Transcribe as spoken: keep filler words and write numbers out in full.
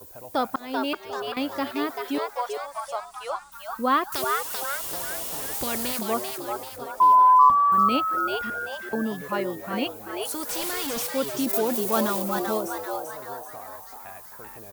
तपाईले तपाईँ कहाँ त्यो सक्यो वा पर्ने भन्ने आउनु भयो भने सूचीमा यसको टिपोट बनाउनुहोस्।